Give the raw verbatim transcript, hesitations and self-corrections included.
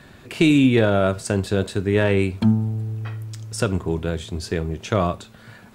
Key uh, centre to the A seven chord, as you can see on your chart,